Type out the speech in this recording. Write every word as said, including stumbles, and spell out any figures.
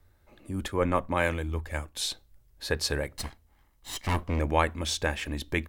"You two are not my only lookouts," said Sir Ector, stroking the white moustache on his big